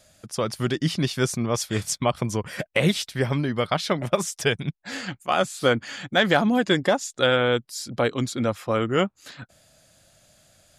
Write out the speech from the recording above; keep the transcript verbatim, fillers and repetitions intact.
So als würde ich nicht wissen, was wir jetzt machen. So, echt? Wir haben eine Überraschung. Was denn? Was denn? Nein, wir haben heute einen Gast äh, bei uns in der Folge.